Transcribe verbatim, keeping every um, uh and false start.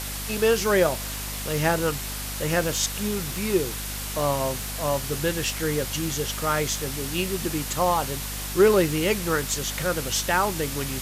Team Israel, they had a they had a skewed view of of the ministry of Jesus Christ, and they needed to be taught. And really, the ignorance is kind of astounding when you